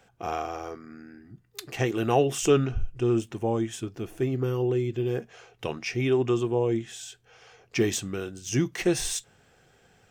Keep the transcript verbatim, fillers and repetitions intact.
Um, Caitlin Olsen does the voice of the female lead in it. Don Cheadle does a voice. Jason Mantzoukas